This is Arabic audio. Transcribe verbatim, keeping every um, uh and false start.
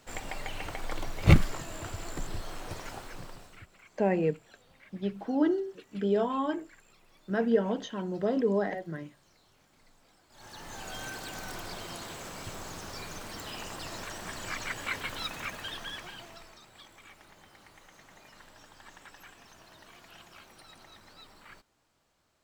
طيب، يكون بيقعد ما بيقعدش على الموبايل وهو قاعد معايا.